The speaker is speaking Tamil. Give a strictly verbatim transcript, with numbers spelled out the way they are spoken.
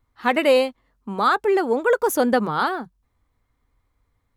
அடடே, மாப்பிள்ளை உங்களுக்கும் சொந்தமா?